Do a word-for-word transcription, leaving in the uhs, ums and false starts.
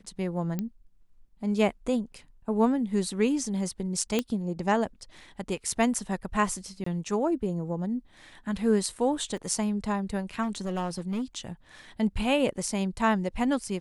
to be a woman, and yet think a woman whose reason has been mistakenly developed at the expense of her capacity to enjoy being a woman, and who is forced at the same time to encounter the laws of nature, and pay at the same time the penalty of